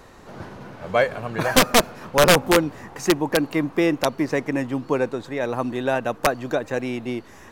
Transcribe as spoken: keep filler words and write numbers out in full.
Baik, Alhamdulillah. Walaupun kesibukan kempen, tapi saya kena jumpa Datuk Seri. Alhamdulillah dapat juga cari di